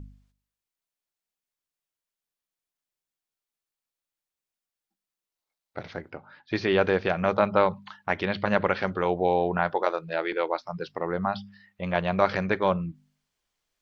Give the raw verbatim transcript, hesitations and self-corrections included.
Perfecto. Sí, sí, ya te decía, no tanto. Aquí en España, por ejemplo, hubo una época donde ha habido bastantes problemas engañando a gente con